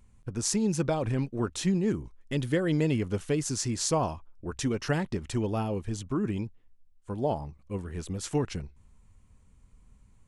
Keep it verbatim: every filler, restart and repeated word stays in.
But the scenes about him were too new, and very many of the faces he saw were too attractive to allow of his brooding for long over his misfortune.